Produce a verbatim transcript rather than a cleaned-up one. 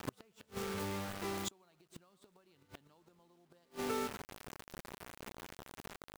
conversation. So when I get to know somebody and, and know them a little bit,